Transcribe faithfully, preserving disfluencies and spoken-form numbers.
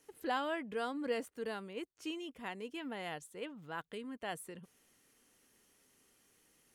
Flower drum restaurant میں چینی کھانے کے معیار سے واقعی متاثر ہوں۔